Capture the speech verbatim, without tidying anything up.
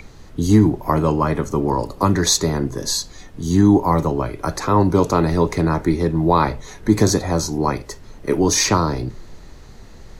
You are the light of the world. Understand this. You are the light. A town built on a hill cannot be hidden. Why? Because it has light. It will shine.